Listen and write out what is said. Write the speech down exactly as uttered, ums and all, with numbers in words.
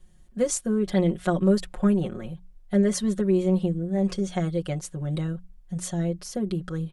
This the lieutenant felt most poignantly, and this was the reason he leant his head against the window and sighed so deeply.